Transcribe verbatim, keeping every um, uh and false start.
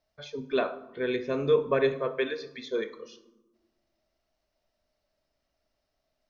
Action Club, realizando varios papeles episódicos.